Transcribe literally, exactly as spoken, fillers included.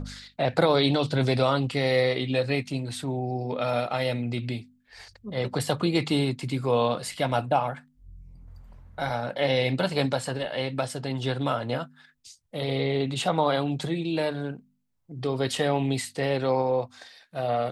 Eh, però inoltre vedo anche il rating su eh, IMDb. Ok. Eh, questa qui che ti, ti dico si chiama Dark. Eh, è in pratica è basata, è basata in Germania. E, diciamo è un thriller dove c'è un mistero, eh,